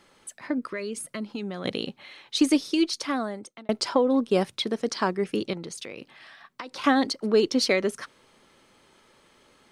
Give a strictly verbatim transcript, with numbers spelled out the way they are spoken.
her grace and humility. She's a huge talent and a total gift to the photography industry. I can't wait to share this